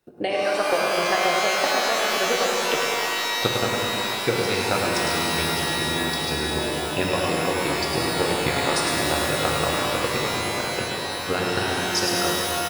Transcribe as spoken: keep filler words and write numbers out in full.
Ne eri osapuolet on säkeä. Jotta ei tarvitsisi ihmisesti muutustelu, empatian kokemusta ja poikkeavasti lähteä takautua kotiin. Lähdetään sen kautta.